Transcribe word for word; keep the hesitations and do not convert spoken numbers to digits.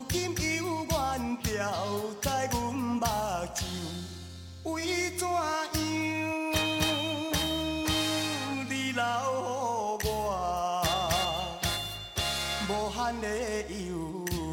金有原票在阮目睭，为怎样你留予我无限的忧？